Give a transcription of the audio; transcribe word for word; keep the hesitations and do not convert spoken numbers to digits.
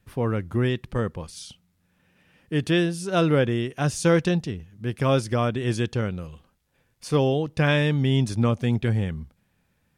for a great purpose. It is already a certainty because God is eternal. So time means nothing to him.